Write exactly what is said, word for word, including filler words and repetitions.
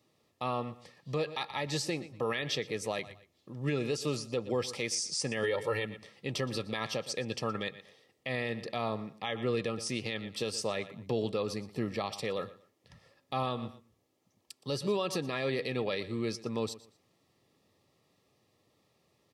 Um, but I, I just think Baranchyk is like, really, this was the worst case scenario for him in terms of matchups in the tournament. And um, I really don't see him just like bulldozing through Josh Taylor. Um, let's move on to Naoya Inoue, who is the most